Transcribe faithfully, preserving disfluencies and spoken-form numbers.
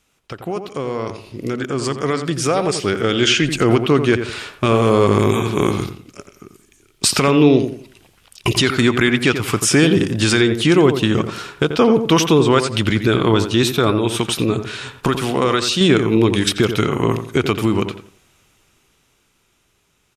Так вот, разбить замыслы, лишить в итоге страну тех ее приоритетов и целей, дезориентировать ее, это вот то, что называется гибридное воздействие. Оно, собственно, против России, многие эксперты этот вывод